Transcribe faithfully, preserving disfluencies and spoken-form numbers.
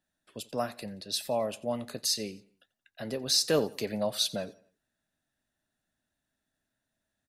was blackened as far as one could see, and it was still giving off smoke.